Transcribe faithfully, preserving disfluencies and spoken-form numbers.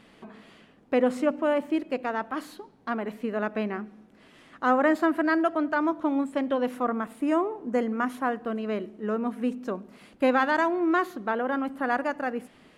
Pero sí os puedo decir que cada paso ha merecido la pena. Ahora en San Fernando contamos con un centro de formación del más alto nivel, lo hemos visto, que va a dar aún más valor a nuestra larga tradición.